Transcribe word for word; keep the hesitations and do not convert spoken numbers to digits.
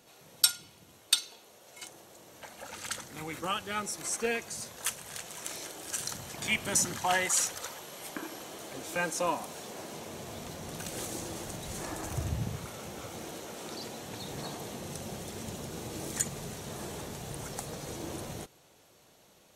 And we brought down some sticks to keep this in place and fence off.